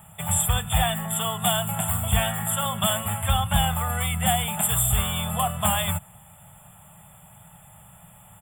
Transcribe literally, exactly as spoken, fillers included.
It's for gentlemen, gentlemen come every day to see what my